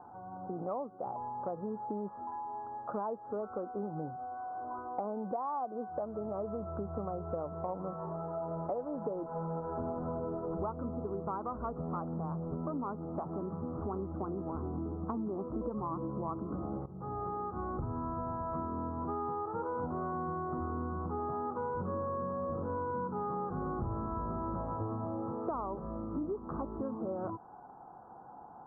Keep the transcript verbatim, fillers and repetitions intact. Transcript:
He knows that, but he sees Christ's record in me. And that is something I repeat to myself almost every day. Welcome to the Revive Our Hearts podcast for March second, twenty twenty-one. I'm Nancy DeMoss Wagenberg. So, do you cut your hair